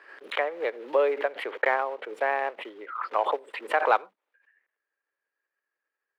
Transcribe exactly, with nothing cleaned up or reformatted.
Cái việc bơi tăng chiều cao thực ra thì nó không chính xác lắm.